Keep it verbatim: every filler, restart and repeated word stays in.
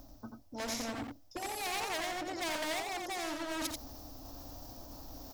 Washroom क्यों यार, हमें भी तो जाना है।